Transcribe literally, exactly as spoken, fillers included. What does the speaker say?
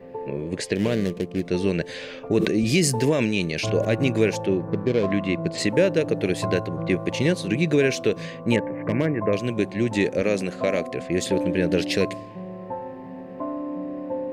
в экстремальные какие-то зоны. Вот есть два мнения, что одни говорят, что подбирай людей под себя, да, которые всегда этому тебе подчинятся, другие говорят, что нет, в команде должны быть люди разных характеров. Если вот, например, даже человек